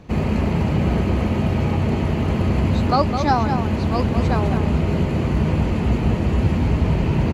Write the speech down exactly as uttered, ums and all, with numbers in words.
Smoke showing. Smoke showing.